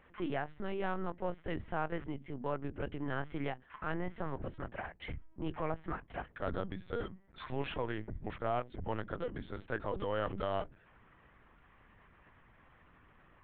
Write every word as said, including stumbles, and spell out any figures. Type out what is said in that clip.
jasno i javno postaju saveznici u borbi protiv nasilja, a ne samo posmatrači. Nikola smatra: kada bi se slušali muškarci, ponekada bi se stekao dojam da